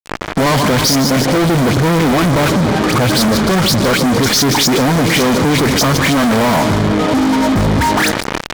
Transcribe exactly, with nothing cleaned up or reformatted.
While pressing and holding the pull one button, pressing the first button which is the only show focus option on the wall.